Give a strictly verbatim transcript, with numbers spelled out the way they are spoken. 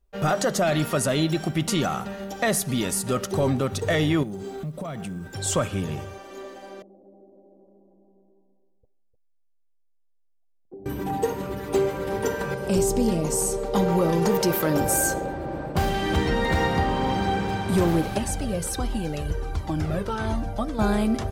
Pata taarifa zaidi kupitia s b s dot com dot a u mkwaju Swahili. S B S, a world of difference. You're with S B S Swahili on mobile, online